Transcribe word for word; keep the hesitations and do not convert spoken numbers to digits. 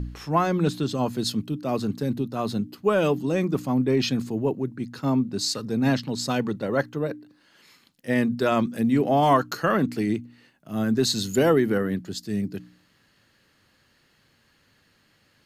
Prime Minister's office from two thousand ten to two thousand twelve, laying the foundation for what would become the, the National Cyber Directorate. And, um, and you are currently, uh, and this is very, very interesting, the